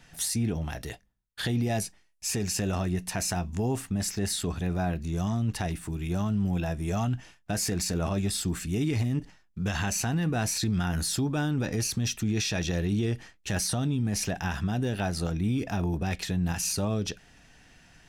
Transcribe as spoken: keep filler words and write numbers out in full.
تفسیر اومده. خیلی از سلسله های تصوف مثل سهروردیان، تیفوریان، مولویان و سلسله های صوفیه هند به حسن بصری منسوبن و اسمش توی شجره کسانی مثل احمد غزالی، ابوبکر نساج،